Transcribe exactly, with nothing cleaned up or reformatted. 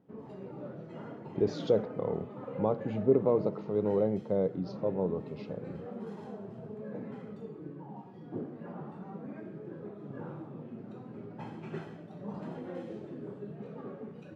Pies szczeknął. Maciuś wyrwał zakrwawioną rękę i schował do kieszeni.